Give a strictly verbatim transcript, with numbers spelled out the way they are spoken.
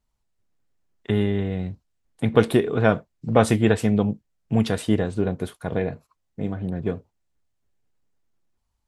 Eh, en cualquier, o sea, va a seguir haciendo muchas giras durante su carrera, me imagino yo.